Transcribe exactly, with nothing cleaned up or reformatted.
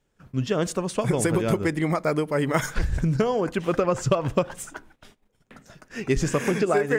No dia antes tava suavão. Você tá botou ligado? O Pedrinho Matador pra rimar? Não, tipo, eu tava sua voz. Esse só foi de line. Você